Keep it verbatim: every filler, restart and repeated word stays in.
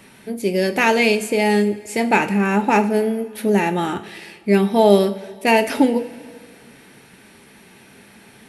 嗯几个大类先先把它划分出来嘛，然后再通过